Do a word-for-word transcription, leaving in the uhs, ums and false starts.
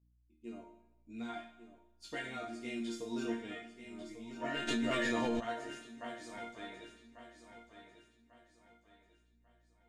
you know, not, you know, spreading out this game just a little bit. You know, you mentioned the whole practice, practice the whole thing.